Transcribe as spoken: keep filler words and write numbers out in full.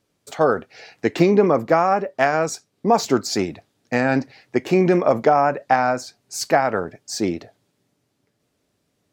heard. The kingdom of God as mustard seed and the kingdom of God as scattered seed.